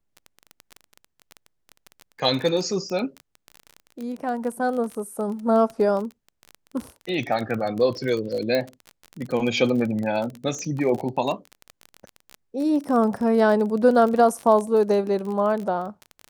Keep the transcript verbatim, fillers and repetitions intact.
Kanka nasılsın? İyi kanka sen nasılsın? Ne yapıyorsun? İyi kanka ben de oturuyordum öyle. Bir konuşalım dedim ya. Nasıl gidiyor okul falan? İyi kanka yani bu dönem biraz fazla ödevlerim var da.